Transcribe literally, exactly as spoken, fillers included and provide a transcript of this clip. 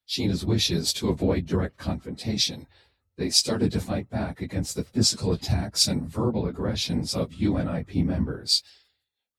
Sheena's wishes to avoid direct confrontation, they started to fight back against the physical attacks and verbal aggressions of U N I P members.